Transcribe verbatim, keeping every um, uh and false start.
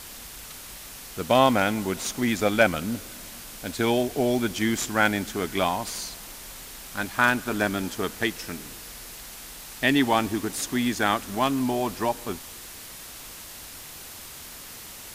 The barman would squeeze a lemon until all the juice ran into a glass and hand the lemon to a patron. Anyone who could squeeze out one more drop of